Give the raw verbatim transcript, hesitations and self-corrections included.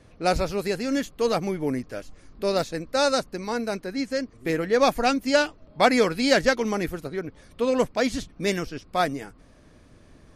Las asociaciones todas muy bonitas, todas sentadas, te mandan, te dicen, pero lleva Francia varios días ya con manifestaciones, todos los países menos España.